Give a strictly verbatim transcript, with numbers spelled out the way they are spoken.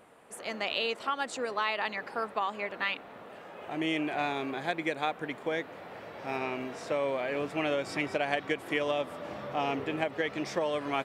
In the eighth, how much you relied on your curveball here tonight? I mean, um, I had to get hot pretty quick, um, so it was one of those things that I had good feel of. Um, didn't have great control over my